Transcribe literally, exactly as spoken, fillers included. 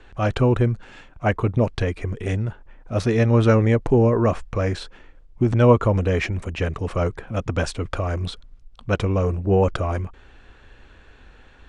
I told him I could not take him in, as the inn was only a poor, rough place, with no accommodation for gentlefolk at the best of times, let alone war-time.